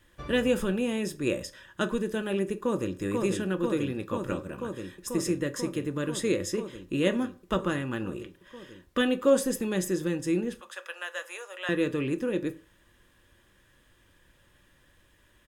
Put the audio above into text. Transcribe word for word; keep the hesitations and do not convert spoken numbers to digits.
Ραδιοφωνία Ες Μπι Ες. Ακούτε το αναλυτικό δελτίο ειδήσεων από το ελληνικό πρόγραμμα. Στη σύνταξη και την παρουσίαση η Έμα Παπαεμμανουήλ. Πανικό στις τιμές της βενζίνης που ξεπερνά τα δύο δολάρια το λίτρο επί...